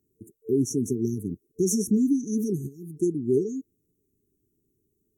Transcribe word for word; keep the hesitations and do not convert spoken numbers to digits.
It's Ocean's Eleven. Does this movie even have goodwill?